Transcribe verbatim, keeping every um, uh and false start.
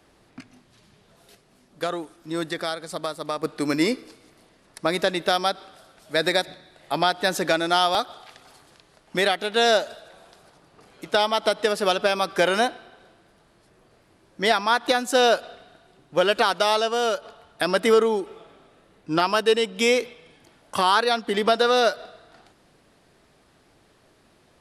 ගරු නියෝජ්‍යකාරක සභා සභාපතිතුමනි මම හිතන්නේ ඉතාමත් වැදගත් අමාත්‍යාංශ ගණනාවක් මේ රටට ඉතාමත් අත්‍යවශ්‍ය බලපෑමක් කරන මේ අමාත්‍යාංශ වලට අදාළව ඇමතිවරු නම දෙනෙක්ගේ කාර්යයන් පිළිබඳව